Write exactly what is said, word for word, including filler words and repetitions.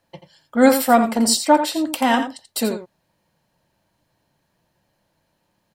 grew from construction camp to